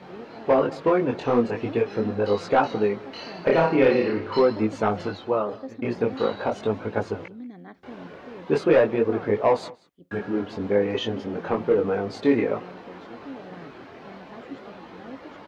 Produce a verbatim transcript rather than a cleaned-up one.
While exploring the tones I could get from the metal scaffolding, I got the idea to record these sounds as well and use them for a custom percussive. This way I'd be able to create all sorts of loops and variations in the comfort of my own studio.